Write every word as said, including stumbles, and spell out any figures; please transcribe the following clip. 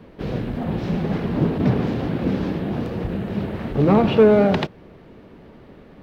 Наше